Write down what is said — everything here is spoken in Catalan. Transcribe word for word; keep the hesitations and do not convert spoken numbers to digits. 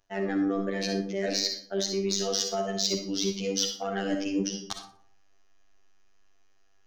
Amb nombres enters, els divisors poden ser positius o negatius.